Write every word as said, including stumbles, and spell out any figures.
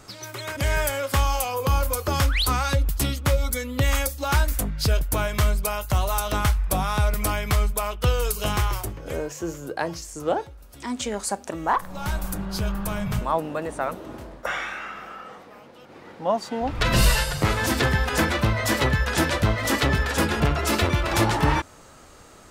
Ne xabar vatan, aytiş bugün ne plan? Çıkmayımız ba qalağa, barmaymız ba qızğa. Siz anchisiz ba? Ancha yo'qsab turim ba? Malum ba ne sağın? Malsın mı?